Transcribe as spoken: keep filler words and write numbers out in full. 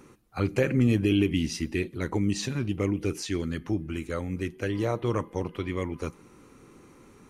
Al termine delle visite, la commissione di valutazione pubblica un dettagliato rapporto di valutazione.